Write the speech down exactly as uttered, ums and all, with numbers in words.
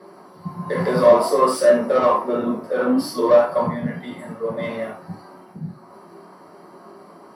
It is also a center of the Lutheran Slovak community in Romania.